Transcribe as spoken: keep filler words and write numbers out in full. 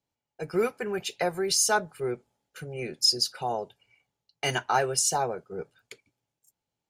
A group in which every subgroup permutes is called an Iwasawa group.